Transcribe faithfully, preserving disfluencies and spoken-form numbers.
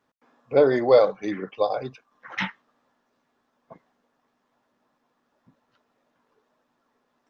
"Very well," he replied.